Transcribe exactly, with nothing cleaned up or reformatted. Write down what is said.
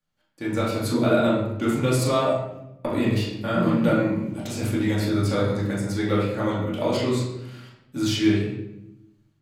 Den sag ich dazu, alle anderen dürfen das zwar, aber eh nicht. Ne? Und dann hat das ja für die ganz viele soziale Konsequenzen. Deswegen glaube ich, kann man mit Ausschluss, ist es schwierig.